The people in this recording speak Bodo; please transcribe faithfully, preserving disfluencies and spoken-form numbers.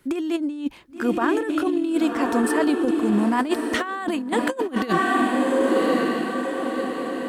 दिल्लीनि गोबां रोखोमनि रैखाथुमसालिफोरखौ नुनानै थारैनो गोमोदों।